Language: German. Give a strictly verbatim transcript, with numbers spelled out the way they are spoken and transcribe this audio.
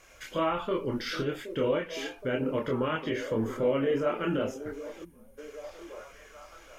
Sprache und Schrift Deutsch werden automatisch vom Vorleser anders erkannt.